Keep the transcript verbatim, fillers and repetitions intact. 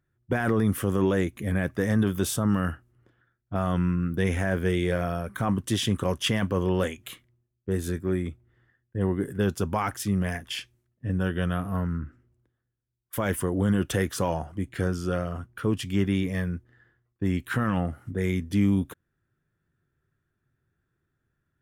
battling for the lake. And at the end of the summer, um, they have a uh, competition called Champ of the Lake. Basically, they were there's a boxing match, and they're gonna um fight for it, winner takes all, because uh, Coach Giddy and the Colonel, they do